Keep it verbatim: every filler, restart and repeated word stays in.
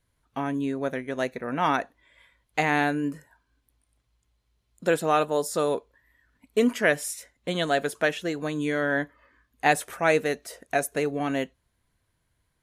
on you, whether you like it or not. And there's a lot of also interest in your life, especially when you're as private as they wanted